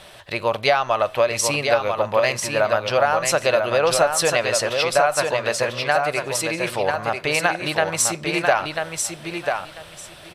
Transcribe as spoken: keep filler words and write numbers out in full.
Ricordiamo all'attuale sindaco e componenti della maggioranza che la doverosa azione va esercitata con determinati requisiti di forma, pena l'inammissibilità.